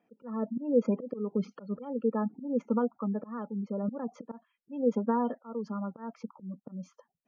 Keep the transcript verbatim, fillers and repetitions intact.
ütle, milliseid edulugusid tasub jälgida, milliste valdkondade hääbumisele muretseda, millised väärarusaamad vajaksid kummutamist.